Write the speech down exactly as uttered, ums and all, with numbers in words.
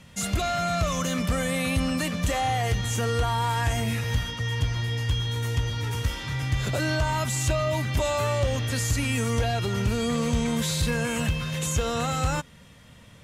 Explode and bring the dead to life. A love so bold to see a revolution. So